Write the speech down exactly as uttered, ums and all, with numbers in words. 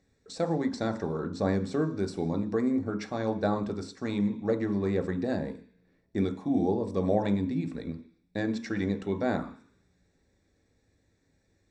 Several weeks afterwards, I observed this woman bringing her child down to the stream regularly every day, in the cool of the morning and evening, and treating it to a bath.